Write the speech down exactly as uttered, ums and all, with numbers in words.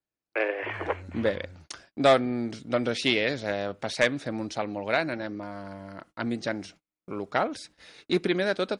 Eh... Bé, bé. Doncs, doncs així és. Eh, passem, fem un salt molt gran, anem a, a mitjans locals. I primer de tot et